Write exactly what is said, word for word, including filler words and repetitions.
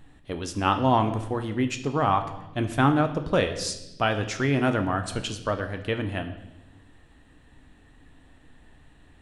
It was not long before he reached the rock and found out the place by the tree and other marks which his brother had given him.